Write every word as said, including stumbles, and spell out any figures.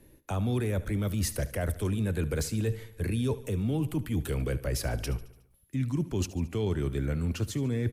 Amore a prima vista, cartolina del Brasile, Rio è molto più che un bel paesaggio. Il gruppo scultoreo dell'Annunciazione è